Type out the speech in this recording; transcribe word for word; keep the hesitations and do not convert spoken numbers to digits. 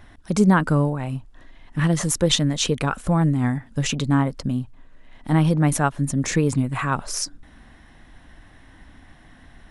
I did not go away. I had a suspicion that she had got Thorn there, though she denied it to me, and I hid myself in some trees near the house.